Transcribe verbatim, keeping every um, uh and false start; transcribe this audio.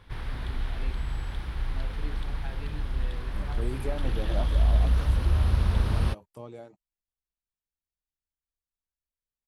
فريق جامد يعني، أكثر ابطال يعني.